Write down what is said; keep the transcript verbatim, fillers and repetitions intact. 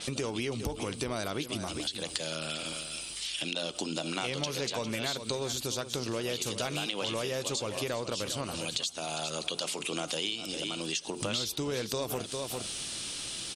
Te obvié un poco el tema de la víctima. Crec que hem de condemnar Hemos de condenar todos estos actos, lo haya hecho Dani o lo haya hecho cualquiera otra persona. No vaig estar del tot afortunat ahir i demano disculpes. No estuve del todo afortunado.